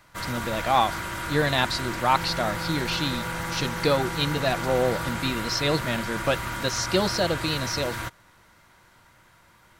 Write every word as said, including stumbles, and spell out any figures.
And they'll be like, oh, you're an absolute rock star. He or she should go into that role and be the sales manager. But the skill set of being a sales